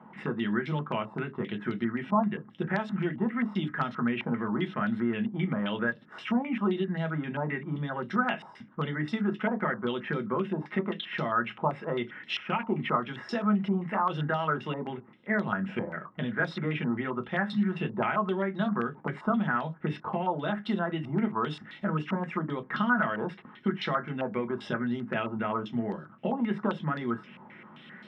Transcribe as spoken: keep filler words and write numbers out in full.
said the original cost of the tickets would be refunded. The passenger did receive confirmation of a refund via an email that strangely didn't have a United email address. When he received his credit card bill, it showed both his ticket charge plus a shocking charge of seventeen thousand dollars labeled airline fare. An investigation revealed the passengers had dialed the right number, but somehow his call left United's universe and was transferred to a con artist who charged him that bogus seventeen thousand dollars more. Only discussed money with